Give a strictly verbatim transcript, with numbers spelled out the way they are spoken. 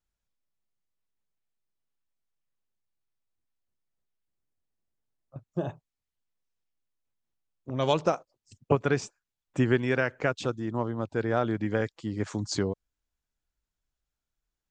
Una volta potresti venire a caccia di nuovi materiali o di vecchi che funzionano.